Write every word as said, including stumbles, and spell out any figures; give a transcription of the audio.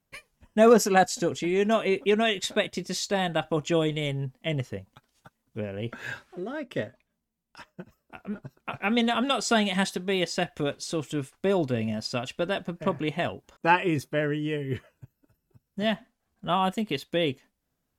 No one's allowed to talk to you. You're not. You're not expected to stand up or join in anything. Really, I like it. I mean, I'm not saying it has to be a separate sort of building as such, but that would probably yeah. help. That is very you. Yeah. No, I think it's big.